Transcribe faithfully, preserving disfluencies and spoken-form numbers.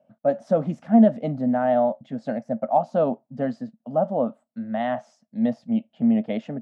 But so he's kind of in denial to a certain extent, but also there's this level of mass miscommunication